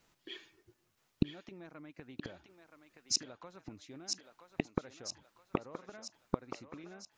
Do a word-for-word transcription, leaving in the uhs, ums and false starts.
I no tinc més remei que dir que, si la cosa funciona, és per això, per ordre, per disciplina